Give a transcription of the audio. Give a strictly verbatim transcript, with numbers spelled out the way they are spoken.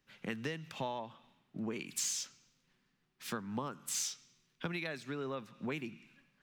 And then Paul waits for months. How many of you guys really love waiting?